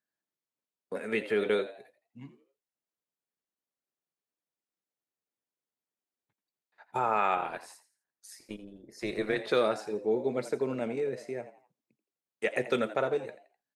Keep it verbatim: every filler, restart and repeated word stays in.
Bueno, de hecho, yo creo que ¿Mm? Ah, s sí, sí, de hecho, hace poco conversé con una amiga y decía: "Ya, esto no es para pelear".